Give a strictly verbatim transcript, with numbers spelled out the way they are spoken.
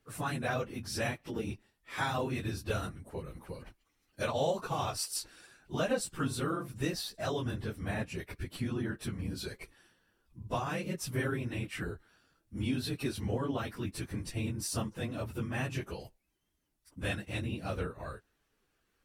find out exactly how it is done, quote unquote. At all costs, let us preserve this element of magic peculiar to music. By its very nature, music is more likely to contain something of the magical than any other art.